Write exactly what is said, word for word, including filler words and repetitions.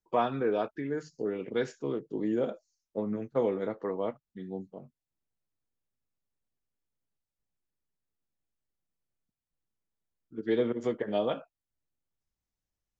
pan de dátiles por el resto de tu vida o nunca volver a probar ningún pan. ¿Prefieres eso que nada?